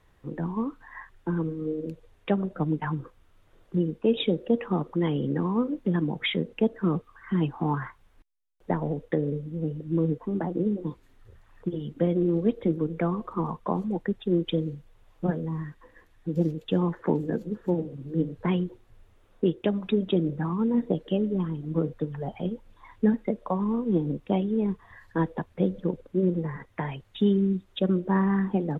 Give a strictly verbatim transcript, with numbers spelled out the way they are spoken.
đó um, trong cộng đồng, thì cái sự kết hợp này nó là một sự kết hợp hài hòa. Đầu từ ngày mười tháng bảy này, thì bên Western Bulldog họ có một cái chương trình gọi là dành cho phụ nữ vùng miền Tây. Thì trong chương trình đó nó sẽ kéo dài mười tuần lễ. Nó sẽ có những cái à, tập thể dục như là tài chi, Zumba hay là